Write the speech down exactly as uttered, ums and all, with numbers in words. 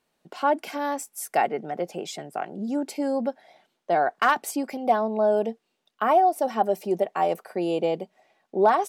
podcasts, guided meditations on YouTube. There are apps you can download. I also have a few that I have created. Last